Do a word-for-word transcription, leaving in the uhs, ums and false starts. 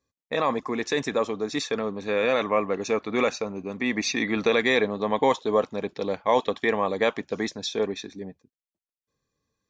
Enamiku litsentsitasude sissenõudmise ja järelevalvega seotud ülesanded on B B C küll delegeerinud oma koostööpartneritele, autod firmale Capita Business Services Limited.